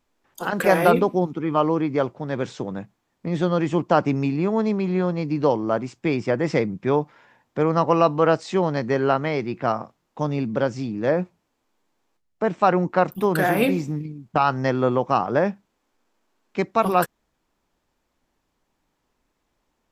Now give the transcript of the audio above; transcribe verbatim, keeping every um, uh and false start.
Ok. anche andando contro i valori di alcune persone. Quindi sono risultati milioni e milioni di dollari spesi, ad esempio, per una collaborazione dell'America con il Brasile per fare un Ok. cartone su Disney Channel locale che parla Ok.